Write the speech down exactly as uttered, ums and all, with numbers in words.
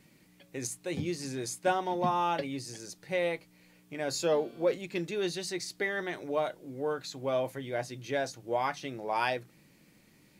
His th he uses his thumb a lot. He uses his pick. You know, so what you can do is just experiment what works well for you. I suggest watching live